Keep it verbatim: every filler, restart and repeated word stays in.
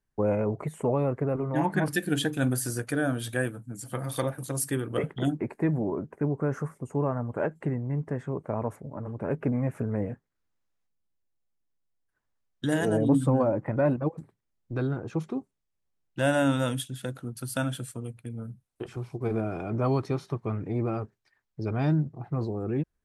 و- وكيس صغير كده يعني لونه ممكن احمر. افتكره شكلا بس الذاكره مش جايبه، الذاكرة خلاص خلاص كبر بقى اكتب فاهم. اكتبه اكتبه كده، شفت صورة، انا متأكد ان انت شو تعرفه، انا متأكد مية في المية. لا انا، آه، بص هو كان بقى الاول، ده اللي أنا شفته. لا لا لا مش فاكره، بس انا اشوفه لك كده. شوفوا كده دوت يا اسطى، كان ايه بقى؟ زمان واحنا صغيرين